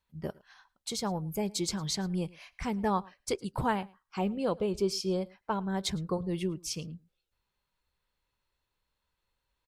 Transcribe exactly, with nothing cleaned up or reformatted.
的。至少我们在职场上面看到这一块还没有被这些爸妈成功的入侵。